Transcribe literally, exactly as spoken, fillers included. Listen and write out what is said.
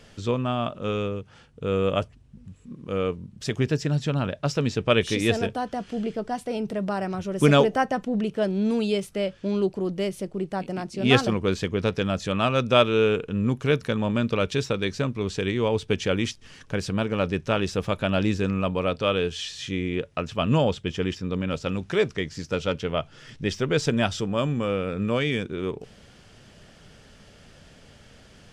zona uh, uh, a uh, securității naționale. Asta mi se pare că și este... sănătatea publică, că asta e întrebarea majoră. Până... Securitatea publică nu este un lucru de securitate națională? Este un lucru de securitate națională, dar nu cred că în momentul acesta, de exemplu, S R I-ul au specialiști care să meargă la detalii, să facă analize în laboratoare și altceva. Nu au specialiști în domeniul ăsta. Nu cred că există așa ceva. Deci trebuie să ne asumăm uh, noi... Uh,